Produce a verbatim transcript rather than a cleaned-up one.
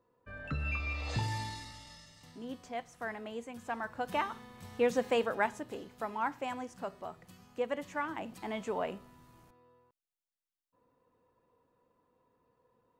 Need tips for an amazing summer cookout? Here's a favorite recipe from our family's cookbook. Give it a try and enjoy.